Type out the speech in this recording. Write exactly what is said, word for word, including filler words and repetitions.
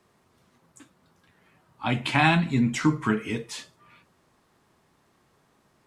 I can interpret it.